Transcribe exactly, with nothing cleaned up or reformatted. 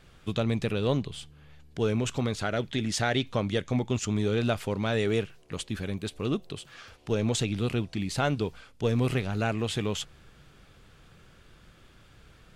totalmente redondos. Podemos comenzar a utilizar y cambiar como consumidores la forma de ver los diferentes productos. Podemos seguirlos reutilizando, podemos regalárselos